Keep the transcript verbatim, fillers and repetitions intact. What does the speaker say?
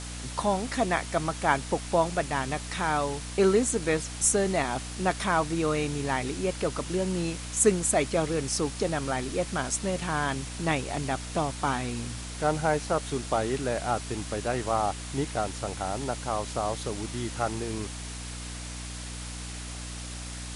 ของคณะกรรมการปกป้องบรรดานักข่าว Elizabeth Sernath นักข่าว วี โอ เอ มีรายละเอียดเกี่ยวกับเรื่องนี้ซึ่งใส่เจริญสุขจะนำรายละเอียดมาเสนอทานในอันดับต่อไปการหายทราบสูญไปและอาจเป็นไปได้ว่ามีการสังหารนักข่าวสาวซาอุดีท่านหนึ่ง